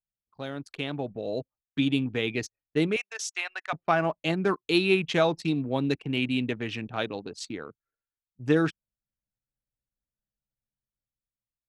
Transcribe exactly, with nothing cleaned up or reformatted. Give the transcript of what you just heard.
Clarence Campbell Bowl, beating Vegas. They made the Stanley Cup final, and their A H L team won the Canadian division title this year. They're